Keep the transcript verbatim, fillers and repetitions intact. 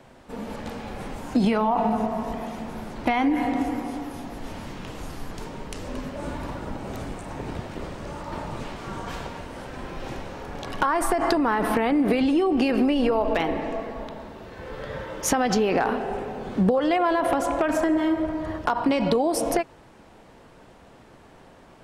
Your pen. I said to my friend, will you give me your pen? समझिएगा, बोलने वाला first person है, अपने दोस्त से